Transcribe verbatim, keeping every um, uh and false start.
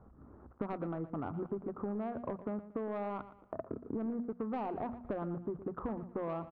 så hade man ju sådana musiklektioner. Och sen så, jag minns det så väl, efter en musiklektion så